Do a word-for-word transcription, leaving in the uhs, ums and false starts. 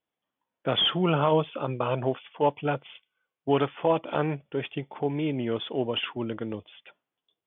Das Schulhaus am Bahnhofsvorplatz wurde fortan durch die Comenius-Oberschule genutzt.